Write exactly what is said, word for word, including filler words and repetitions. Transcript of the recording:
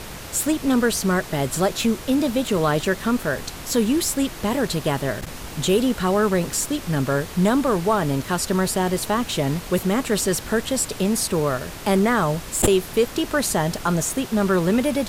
Sleep Number smart beds let you individualize your comfort, so you sleep better together. J D Power ranks Sleep Number number one in customer satisfaction with mattresses purchased in-store. And now, save fifty percent on the Sleep Number limited